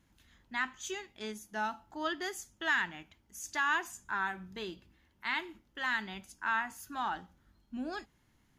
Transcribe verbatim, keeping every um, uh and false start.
Neptune is the coldest planet. Stars are big and planets are small. Moon